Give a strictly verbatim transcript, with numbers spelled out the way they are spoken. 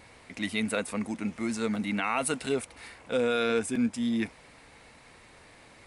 Wirklich jenseits von Gut und Böse, wenn man die Nase trifft, äh, sind die